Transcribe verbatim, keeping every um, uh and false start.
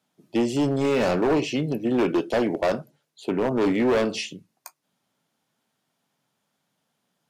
Désignait à l'origine l'île de Taïwan selon le Yuan Shi.